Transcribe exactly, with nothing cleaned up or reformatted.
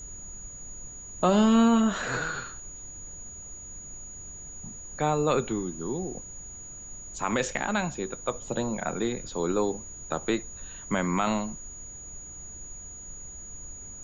Ah, kalau dulu sampai sekarang sih tetap sering kali solo. Tapi memang